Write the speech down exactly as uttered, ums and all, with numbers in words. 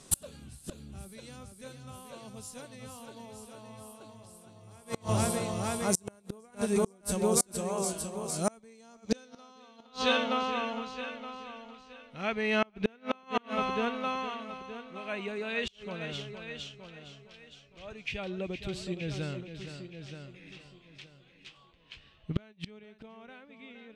أبي عبد الله حسن يا مولا أبي أبي از من دو بعد گفتم استاد أبي عبد الله أبي عبد الله عبد الله بقى یا عشق کنه باریکالله به تو سینه زن.